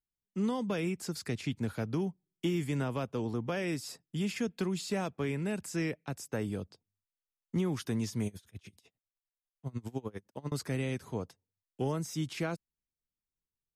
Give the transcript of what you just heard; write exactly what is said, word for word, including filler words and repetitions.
но боится вскочить на ходу и, виновато улыбаясь, еще труся по инерции, отстает. Неужто не смею вскочить? Он воет, он ускоряет ход. Он сейчас...